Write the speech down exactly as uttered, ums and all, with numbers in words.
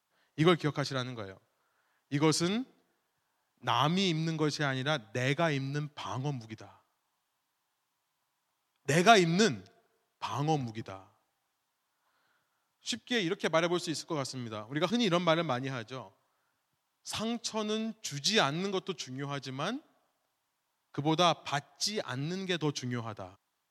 이걸 기억하시라는 거예요. 이것은 남이 입는 것이 아니라 내가 입는 방어 무기다. 내가 입는 방어 무기다. 쉽게 이렇게 말해볼 수 있을 것 같습니다. 우리가 흔히 이런 말을 많이 하죠. 상처는 주지 않는 것도 중요하지만 그보다 받지 않는 게 더 중요하다.